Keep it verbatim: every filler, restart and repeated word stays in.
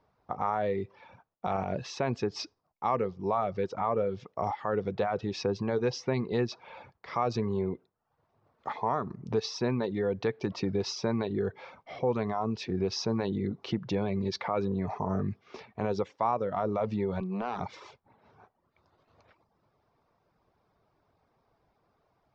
I uh, sense it's out of love. It's out of a heart of a dad who says, no, this thing is causing you harm. This sin that you're addicted to, this sin that you're holding on to, this sin that you keep doing is causing you harm. And as a father, I love you enough